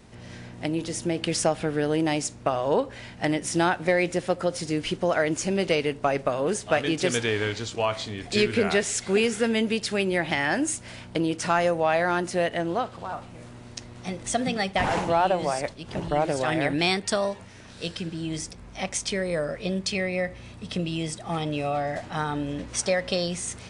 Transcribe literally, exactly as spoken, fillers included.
And you just make yourself a really nice bow, and it's not very difficult to do. People are intimidated by bows, but I'm you intimidated just, just watching you do You can that. just squeeze them in between your hands, and you tie a wire onto it, and look, wow. And something like that can I be used, wire. It can I be used on your mantle, it can be used exterior or interior, it can be used on your um, staircase,